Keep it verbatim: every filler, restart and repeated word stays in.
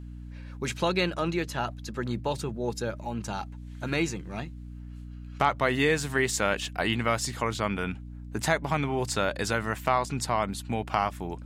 which plug in under your tap to bring you bottled water on tap. Amazing, right? Backed by years of research at University College London, the tech behind the water is over a thousand times more powerful